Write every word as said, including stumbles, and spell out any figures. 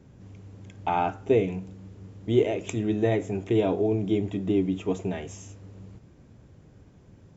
I think we actually relaxed and play our own game today which was nice